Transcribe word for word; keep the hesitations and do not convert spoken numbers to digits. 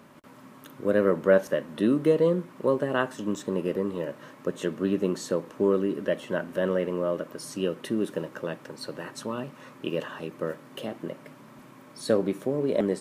whatever breaths that do get in, well, that oxygen's going to get in here, but you're breathing so poorly that you're not ventilating well that the C O two is going to collect, and so that's why you get hypercapnic. So before we end this